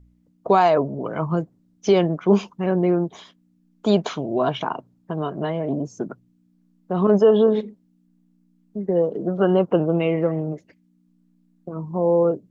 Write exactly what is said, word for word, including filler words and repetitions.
怪物，然后建筑，还有那个地图啊啥的，还蛮蛮有意思的。然后就是那个日本那本子没扔，然后